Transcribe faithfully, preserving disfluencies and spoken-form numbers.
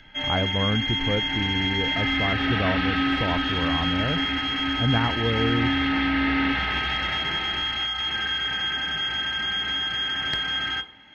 I learned to put the Xbox development software on there, and that was